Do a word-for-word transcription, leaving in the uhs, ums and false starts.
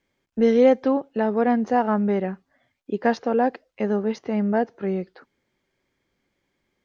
Begiratu Laborantza Ganbera, ikastolak edo beste hainbat proiektu.